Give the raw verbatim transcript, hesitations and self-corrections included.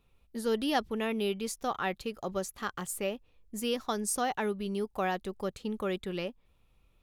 যদি আপোনাৰ নিৰ্দিষ্ট আৰ্থিক অৱস্থা আছে যিয়ে সঞ্চয় আৰু বিনিয়োগ কৰাটো কঠিন কৰি তোলে।